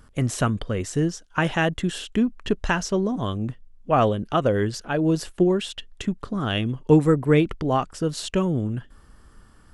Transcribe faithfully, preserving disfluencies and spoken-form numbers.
In some places I had to stoop to pass along, while in others I was forced to climb over great blocks of stone.